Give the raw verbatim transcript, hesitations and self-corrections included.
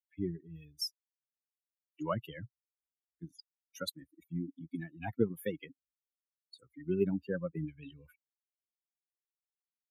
here is, do I care? Because trust me, if you, you can, you're not going to be able to fake it. So if you really don't care about the individual,